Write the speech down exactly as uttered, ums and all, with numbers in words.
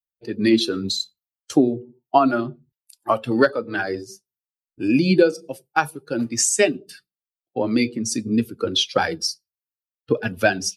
United Nations to honor or to recognize leaders of African descent who are making significant strides to advance